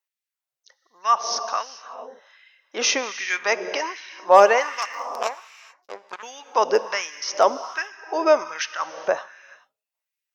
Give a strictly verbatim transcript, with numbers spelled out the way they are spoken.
Vaskan i Sjugerubekken var en vatten som drog både beinstampe og vømmerstampe.